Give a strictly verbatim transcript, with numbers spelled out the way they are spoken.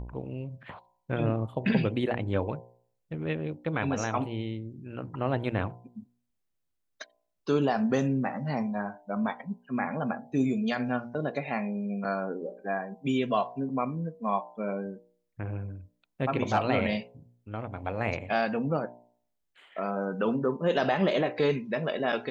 cũng uh, không không được đi lại nhiều ấy. Cái mảng bạn làm xong, thì nó, nó là như nào? Tôi làm bên mảng hàng là mảng mảng là mảng tiêu dùng nhanh hơn, tức là cái hàng uh, là bia bọt, nước mắm, nước ngọt, uh, à, bát mì sống rồi nè. Nó là mảng bán lẻ. À, đúng rồi. Uh, đúng đúng thế là bán lẻ là kênh, đáng lẽ là